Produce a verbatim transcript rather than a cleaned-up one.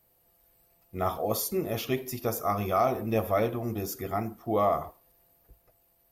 Nach Osten erstreckt sich das Areal in der Waldung des Grand Poix.